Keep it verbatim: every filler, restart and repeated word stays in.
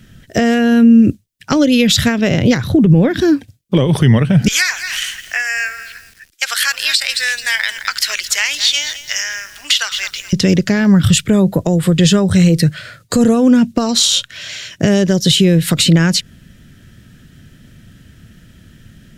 Um, allereerst gaan we... Ja, goedemorgen. Hallo, goedemorgen. Ja, uh, ja, we gaan eerst even naar een actualiteitje. Uh, woensdag werd in de Tweede Kamer gesproken over de zogeheten coronapas. Uh, dat is je vaccinatie.